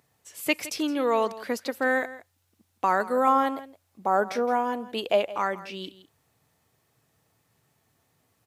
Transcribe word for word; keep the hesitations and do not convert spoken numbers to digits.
sixteen-year-old Christopher Bargeron, Bargeron, B A R G